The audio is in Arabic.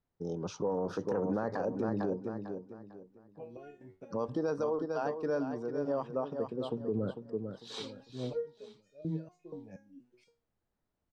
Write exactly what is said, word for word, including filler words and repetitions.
يعني مشروع فكرة منك على قد المليون. والله هو كده ازود معاك كده الميزانية واحدة واحدة كده، شوف دماغك. ما ما انت بتسألني اصلا يعني،